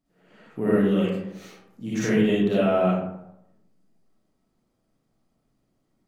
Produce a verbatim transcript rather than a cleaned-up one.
where like you traded uh,